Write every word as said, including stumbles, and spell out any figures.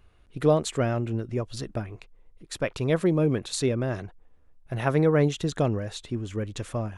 He glanced round and at the opposite bank, expecting every moment to see a man, and having arranged his gun rest, he was ready to fire.